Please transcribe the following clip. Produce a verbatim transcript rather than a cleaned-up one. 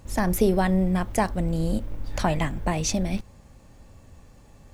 สามสี่วันนับจากวันนี้ถอยหลังไปใช่ไหม